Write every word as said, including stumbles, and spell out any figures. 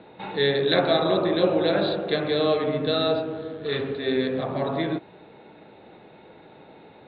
Eh, la Carlota y la Goulash, que han quedado habilitadas este, a partir